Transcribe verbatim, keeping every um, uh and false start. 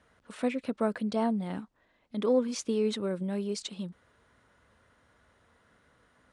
for Frederick had broken down now, and all his theories were of no use to him.